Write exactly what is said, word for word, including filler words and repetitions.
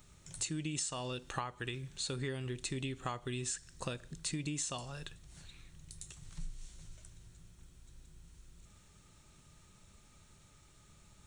two D solid property. So here under two D properties, click two D solid.